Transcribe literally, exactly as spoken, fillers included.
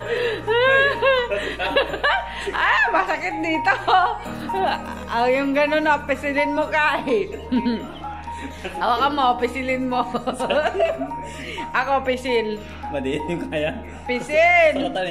Ah, masakit dito. Ah, yung gano'n na, pisilin mo kahit. Hawakan mo, pisilin mo. Ako, pisil. Madiin yung kaya. Pisil.